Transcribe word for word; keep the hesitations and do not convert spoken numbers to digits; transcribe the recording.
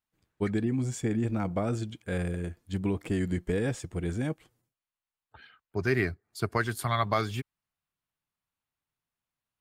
Poderíamos inserir na base de, é, de bloqueio do I P S, por exemplo? Poderia. Você pode adicionar na base de